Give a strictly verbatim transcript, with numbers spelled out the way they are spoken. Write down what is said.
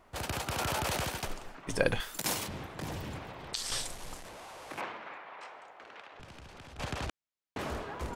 He's dead.